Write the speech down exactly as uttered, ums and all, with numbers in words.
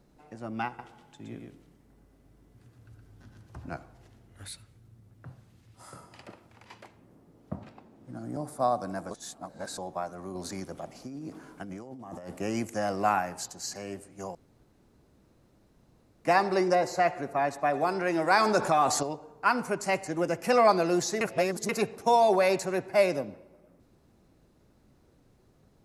is a map to you? No. No, sir. You know, your father never snuck us all by the rules either, but he and your mother gave their lives to save yours. Gambling their sacrifice by wandering around the castle, unprotected, with a killer on the loose, seems a poor way to repay them.